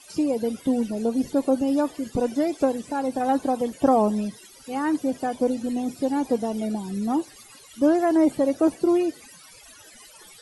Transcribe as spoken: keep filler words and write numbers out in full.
Sì, è del tunnel, l'ho visto con i miei occhi, il progetto risale tra l'altro a Veltroni e anzi è stato ridimensionato da Nenanno. Dovevano essere costruiti